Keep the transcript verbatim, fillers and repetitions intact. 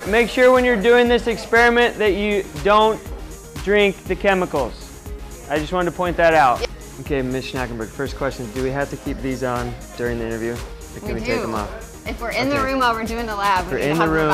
Make sure when you're doing this experiment that you don't drink the chemicals. I just wanted to point that out. Okay, Miz Schnackenberg, first question, do we have to keep these on during the interview? Or can we, we take them off? If we're in okay. the room while we're doing the lab, we're in the room.